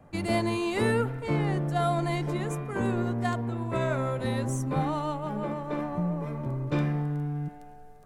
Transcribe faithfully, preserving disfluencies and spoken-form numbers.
You here, don't it just prove that the world is small?